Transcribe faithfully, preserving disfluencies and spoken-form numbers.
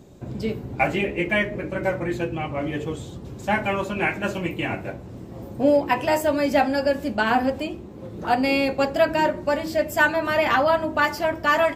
જી આજે એકાએક પત્રકાર પરિષદમાં આપ આવ્યા છો, શા કારણોસર આટલા સમય ક્યાં હતા? હું આટલા સમય જામનગર થી બહાર હતી અને પત્રકાર પરિષદ સામે મારે આવવાનું પાછળ કારણ